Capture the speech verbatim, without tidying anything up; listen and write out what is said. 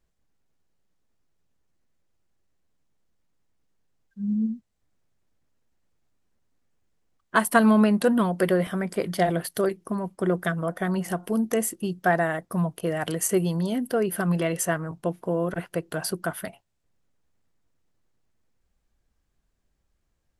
Mm. Hasta el momento no, pero déjame que ya lo estoy como colocando acá en mis apuntes y para como que darle seguimiento y familiarizarme un poco respecto a su café.